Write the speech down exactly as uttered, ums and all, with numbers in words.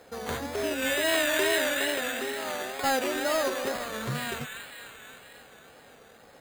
परलोक